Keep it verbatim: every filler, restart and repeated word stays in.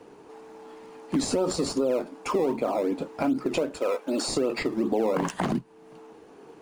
He serves as their tour guide and protector in search of the boy.